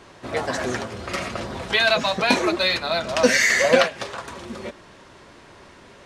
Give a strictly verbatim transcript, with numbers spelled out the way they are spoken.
¿Qué estás tú? Piedra, papel, proteína, venga, vale.